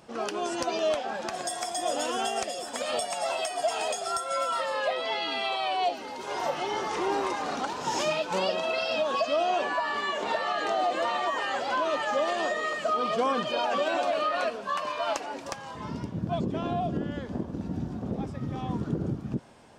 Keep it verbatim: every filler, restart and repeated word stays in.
John. Let's go. That's it, go.